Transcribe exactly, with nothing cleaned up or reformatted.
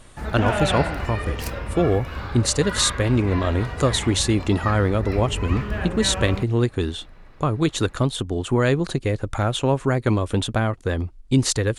An office of profit, for, instead of spending the money thus received in hiring other watchmen, it was spent in liquors, by which the constables were able to get a parcel of ragamuffins about them, instead of